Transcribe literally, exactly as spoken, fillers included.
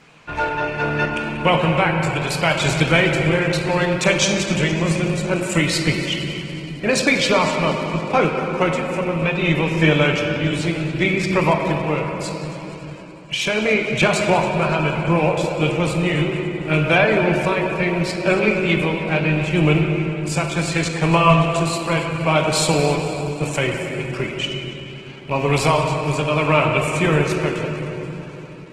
Welcome back to the Dispatches debate. We're exploring tensions between Muslims and free speech. In a speech last month, the Pope quoted from a medieval theologian using these provocative words: "Show me just what Muhammad brought that was new, and there you will find things only evil and inhuman, such as his command to spread by the sword the faith he preached." Well, the result was another round of furious protest.